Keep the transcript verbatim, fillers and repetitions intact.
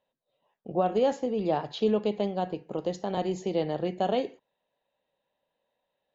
Guardia Zibila atxiloketengatik protestan ari ziren herritarrei ateak ixten zizkien.